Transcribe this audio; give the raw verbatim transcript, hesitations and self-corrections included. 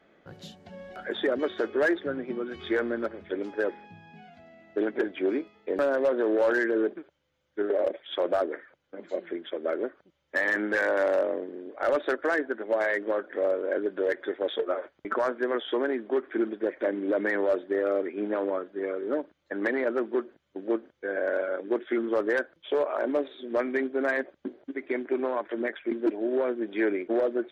See, I was surprised when he was a chairman of a Filmfare Filmfare jury. And I was awarded as a uh, Saudagar, for film Saudagar. And uh, I was surprised that why I got uh, as a director for Saudagar. Because there were so many good films that time. Lame was there, Hina was there, you know, and many other good good uh, good films were there. So I was wondering, then I came to know after next week that who was the jury, who was the